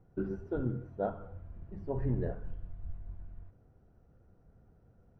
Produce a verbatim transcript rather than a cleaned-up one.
de Soniça et son village.